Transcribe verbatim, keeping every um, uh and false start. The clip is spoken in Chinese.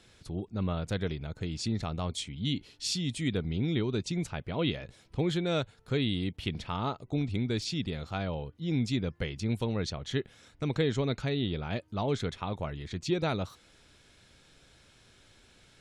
足。那么在这里呢，可以欣赏到曲艺、戏剧的名流的精彩表演，同时呢，可以品茶宫廷的戏点，还有应季的北京风味小吃。那么可以说呢，开业以来，老舍茶馆也是接待了